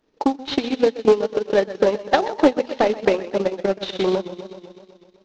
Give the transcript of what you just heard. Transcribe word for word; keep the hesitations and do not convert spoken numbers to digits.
cultiva, assim, nossas tradições, é uma coisa que faz bem também para a autoestima.